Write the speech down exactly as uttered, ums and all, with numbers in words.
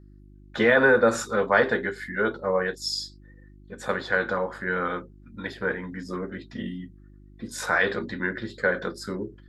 gerne das äh, weitergeführt, aber jetzt, jetzt habe ich halt auch für nicht mehr irgendwie so wirklich die, die Zeit und die Möglichkeit dazu.